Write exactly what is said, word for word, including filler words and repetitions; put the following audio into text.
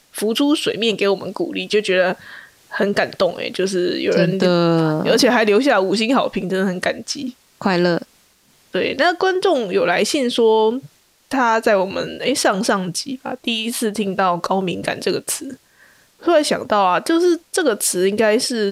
浮出水面给我们鼓励，就觉得很感动哎、欸，就是有人的，而且还留下五星好评，真的很感激，快乐。对，那观众有来信说，他在我们哎上上集吧，第一次听到高敏感这个词，突然想到啊，就是这个词应该是